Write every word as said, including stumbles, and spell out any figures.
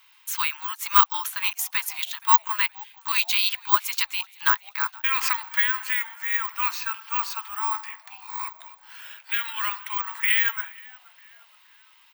Svojim unucima ostavi specifične poklone koji će ih podsjećati na njega. Ja sam u penziji bio, dosad, dosad radim polako. Ne moram to na vrijeme.